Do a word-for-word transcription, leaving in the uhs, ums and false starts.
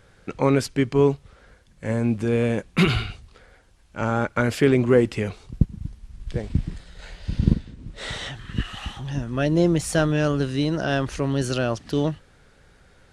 honest people, and uh, uh, I'm feeling great here. Thank you. My name is Samuel Levin. I am from Israel too.